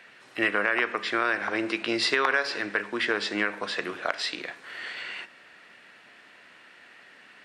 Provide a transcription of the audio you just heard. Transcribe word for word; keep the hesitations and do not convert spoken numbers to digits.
en el horario aproximado de las veinte y quince horas en perjuicio del señor José Luis García.